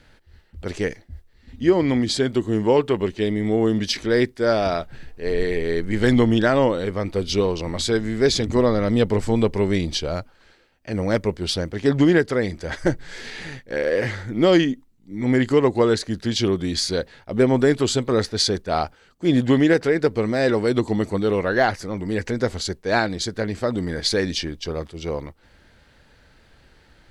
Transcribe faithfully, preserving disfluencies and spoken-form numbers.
Perché io non mi sento coinvolto perché mi muovo in bicicletta e vivendo a Milano è vantaggioso, ma se vivessi ancora nella mia profonda provincia eh, non è proprio sempre, perché il duemilatrenta eh, noi, non mi ricordo quale scrittrice lo disse, abbiamo dentro sempre la stessa età, quindi il duemilatrenta per me lo vedo come quando ero ragazzo, no? duemilatrenta fa sette anni, sette anni fa, duemilasedici, cioè l'altro giorno.